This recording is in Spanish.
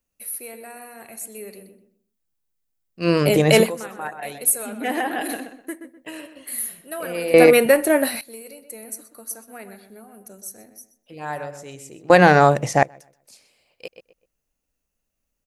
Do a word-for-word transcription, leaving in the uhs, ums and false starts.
Fiel a Slytherin. Mm, Él, tiene él sus es cosas malo, e- ahí. eso va con el mal. No, bueno, porque Eh, también dentro de los Slytherin tienen sus cosas buenas, ¿no? Entonces, claro, sí, sí. Bueno, no, exacto.